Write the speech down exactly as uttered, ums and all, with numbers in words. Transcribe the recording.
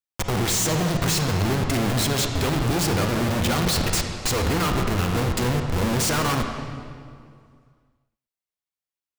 Over seventy percent of LinkedIn users don't visit other leading job sites. So if you're not looking on LinkedIn, you'll miss out on